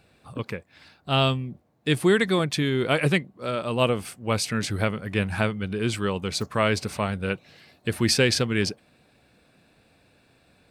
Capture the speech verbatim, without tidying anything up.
Okay. Um, if we were to go into, I, I think uh, a lot of Westerners who haven't, again, haven't been to Israel, they're surprised to find that if we say somebody is